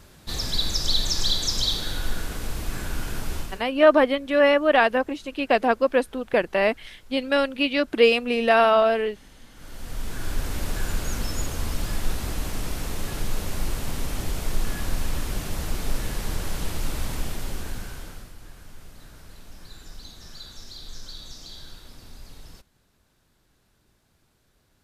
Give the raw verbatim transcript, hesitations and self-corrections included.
है ना। यह भजन जो है वो राधा कृष्ण की कथा को प्रस्तुत करता है, जिनमें उनकी जो प्रेम लीला और